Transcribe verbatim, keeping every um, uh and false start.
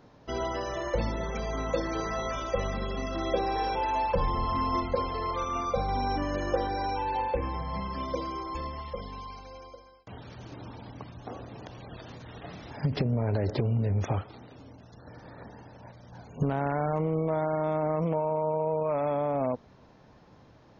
Kính mời đại chúng niệm Phật. Nam mô